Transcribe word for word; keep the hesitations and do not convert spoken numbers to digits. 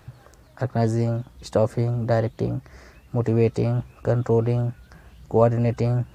organizing, staffing, directing, motivating, controlling, coordinating,